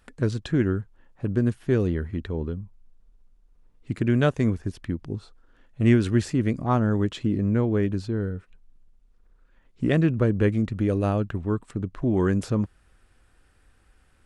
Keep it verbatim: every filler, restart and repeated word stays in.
as a tutor had been a failure, he told him. He could do nothing with his pupils, and he was receiving honor which he in no way deserved. He ended by begging to be allowed to work for the poor in some